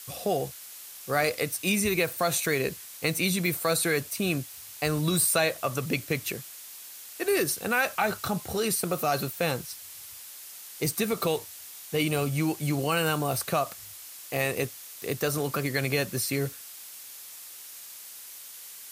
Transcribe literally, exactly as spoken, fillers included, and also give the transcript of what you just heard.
whole, right? It's easy to get frustrated, and it's easy to be frustrated with a team and lose sight of the big picture. It is, and I, I completely sympathize with fans. It's difficult that, you know, you, you won an M L S Cup, and it, it doesn't look like you're going to get it this year.